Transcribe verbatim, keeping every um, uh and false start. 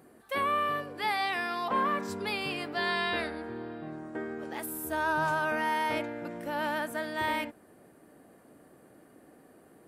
Stand there and watch me burn. Well, that's alright, because I like